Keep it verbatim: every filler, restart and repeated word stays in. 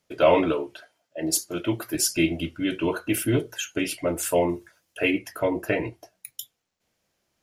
Download eines Produktes gegen Gebühr durchgeführt, spricht man von Paid Content.